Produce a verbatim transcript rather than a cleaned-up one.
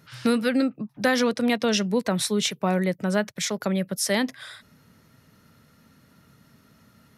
Ну, даже вот у меня тоже был там случай пару лет назад, пришел ко мне пациент,